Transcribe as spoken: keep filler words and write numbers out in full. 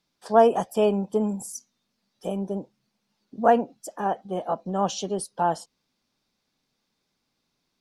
Flight attendants attendant winked at the obnoxious passenger.